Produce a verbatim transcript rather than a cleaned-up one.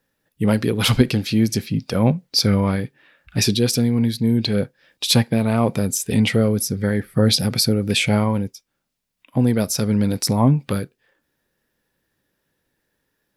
you might be a little bit confused if you don't. So I, I suggest anyone who's new to, to check that out. That's the intro. It's the very first episode of the show, and it's only about seven minutes long, but